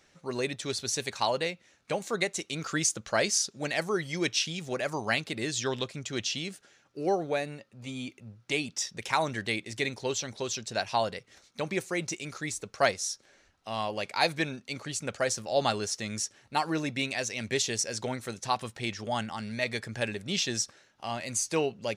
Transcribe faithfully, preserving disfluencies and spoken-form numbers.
related to a specific holiday, don't forget to increase the price whenever you achieve whatever rank it is you're looking to achieve, or when the date, the calendar date, is getting closer and closer to that holiday. Don't be afraid to increase the price. Uh, like I've been increasing the price of all my listings, not really being as ambitious as going for the top of page one on mega competitive niches, uh, and still like